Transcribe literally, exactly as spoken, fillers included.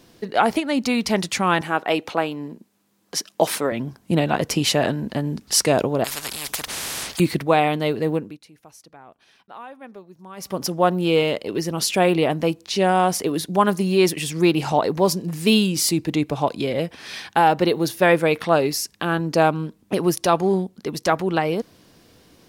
I think they do tend to try and have a plain offering, you know, like a t-shirt and, and skirt or whatever that you could you could wear, and they they wouldn't be too fussed about. I remember with my sponsor one year, it was in Australia, and they just, it was one of the years which was really hot. It wasn't the super duper hot year, uh, but it was very, very close. And um, it was double, it was double layered.